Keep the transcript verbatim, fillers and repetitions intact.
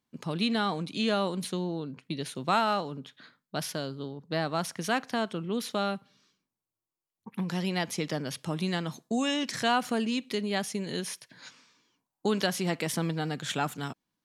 Paulina und ihr und so und wie das so war und was da so, wer was gesagt hat und los war. Und Carina erzählt dann, dass Paulina noch ultra verliebt in Yassin ist und dass sie halt gestern miteinander geschlafen haben.